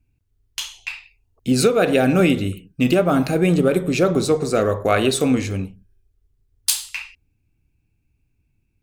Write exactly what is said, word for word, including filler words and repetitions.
Izooba lya Noiri niryo abantu abaingi barikujaguza okuzarwa kwa Yesu omujuni.